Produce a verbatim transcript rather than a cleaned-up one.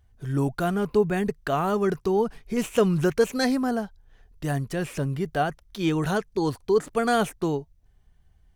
लोकांना तो बँड का आवडतो हे समजतच नाही मला. त्यांच्या संगीतात केवढा तोचतोचपणा असतो.